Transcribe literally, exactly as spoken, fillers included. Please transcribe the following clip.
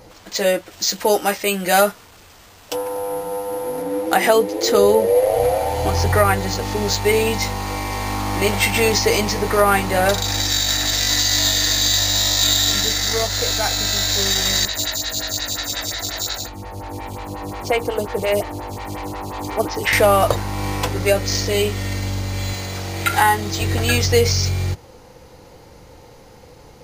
to support my finger. I held the tool once the grinder's at full speed and introduced it into the grinder and just rock it backwards and forwards. Take a look at it. Once it's sharp, you'll be able to see, and you can use this